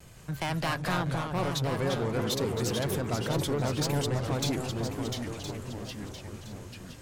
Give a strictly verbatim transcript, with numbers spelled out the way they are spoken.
F M dot com. Products not available in every state. Visit F M dot com to allow discounts not apply to you.